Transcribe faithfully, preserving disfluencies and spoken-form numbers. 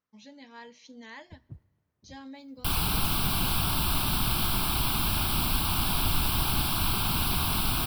En général finale, Jermaine Gonzalez.